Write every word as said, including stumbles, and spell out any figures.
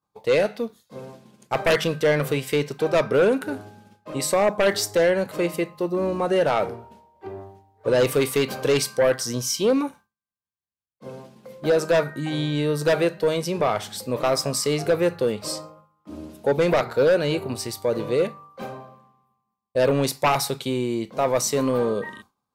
teto. A parte interna foi feita toda branca. E só a parte externa que foi feita todo madeirado. Daí foi feito três portas em cima. E, as e os gavetões embaixo. No caso são seis gavetões. Ficou bem bacana aí, como vocês podem ver. Era um espaço que estava sendo